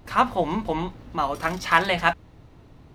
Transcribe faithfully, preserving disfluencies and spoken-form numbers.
ครับผมผมเหมาทั้งชั้นเลยครับ